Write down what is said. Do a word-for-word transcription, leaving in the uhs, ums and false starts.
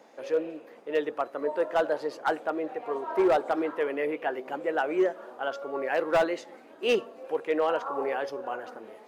La educación en el departamento de Caldas es altamente productiva, altamente benéfica, le cambia la vida a las comunidades rurales y, ¿por qué no, a las comunidades urbanas también?